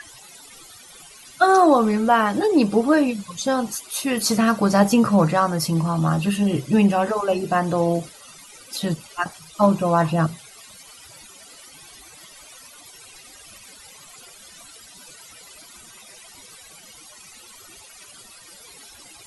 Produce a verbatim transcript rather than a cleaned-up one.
嗯，我明白。那你不会有像去其他国家进口这样的情况吗？就是因为你知道肉类一般都是澳洲啊这样。